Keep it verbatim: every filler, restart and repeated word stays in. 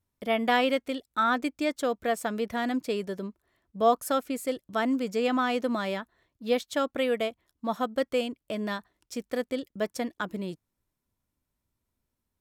രണ്ടായിരത്തിൽ ആദിത്യ ചോപ്ര സംവിധാനം ചെയ്തതും ബോക്സ് ഓഫീസിൽ വൻ വിജയമായതുമായ യഷ് ചോപ്രയുടെ മൊഹബ്ബതേൻ എന്ന ചിത്രത്തിൽ ബച്ചൻ അഭിനയിച്ചു.